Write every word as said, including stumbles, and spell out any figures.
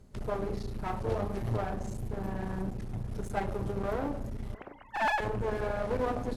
Polish couple of requests uh, to cycle the world. And uh, we want to